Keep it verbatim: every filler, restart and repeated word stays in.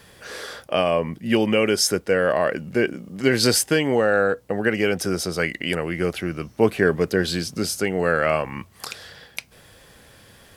um, you'll notice that there are th- there's this thing where, and we're going to get into this as I you know we go through the book here, but there's this, this thing where um,